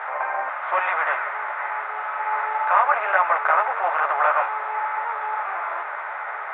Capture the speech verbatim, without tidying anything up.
சொல்லிவிடு. காவல் இல்லாமல் களவு போகிறது உலகம்.